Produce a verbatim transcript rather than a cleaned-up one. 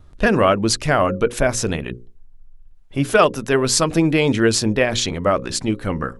Penrod was cowed but fascinated. He felt that there was something dangerous and dashing about this newcomer.